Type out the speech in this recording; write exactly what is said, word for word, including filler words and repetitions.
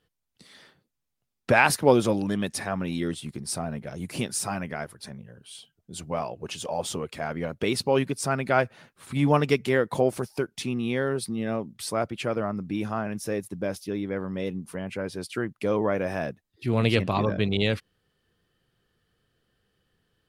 Basketball, there's a limit to how many years you can sign a guy. You can't sign a guy for ten years as well, which is also a caveat. Baseball, you could sign a guy. If you want to get Garrett Cole for thirteen years and, you know, slap each other on the behind and say it's the best deal you've ever made in franchise history, go right ahead. Do you want to get Baba Bonilla?